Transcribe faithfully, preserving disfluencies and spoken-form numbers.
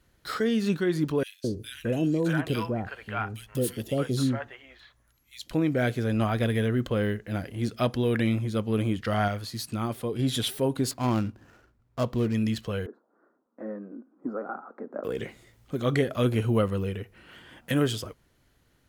crazy, crazy plays that I know he could have got. got. But the fact is, he, he's pulling back. He's like, no, I got to get every player, and I, he's uploading. He's uploading his drives. He's not. Fo- he's just focused on uploading these players, and he's like, I'll get that later. Like I'll get, I'll get whoever later, and it was just like,